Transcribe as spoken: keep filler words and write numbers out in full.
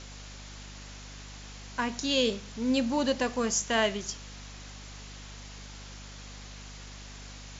Окей, не буду такой ставить.